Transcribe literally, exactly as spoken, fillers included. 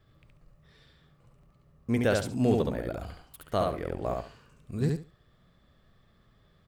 Mitäs muuta meillä on tarjolla?